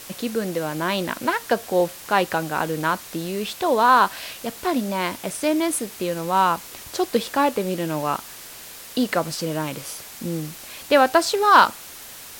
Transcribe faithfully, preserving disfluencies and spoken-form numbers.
気分ではないな、なんかこう不快感があるなっていう人はやっぱりね エスエヌエス っていうのはちょっと控えてみるのがいいかもしれないです。うん、で私は